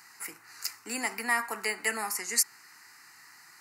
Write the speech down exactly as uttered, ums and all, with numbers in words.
fi lii nag dinaa ko dénoncer juste